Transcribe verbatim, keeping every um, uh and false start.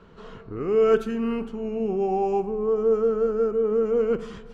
et in tuo vere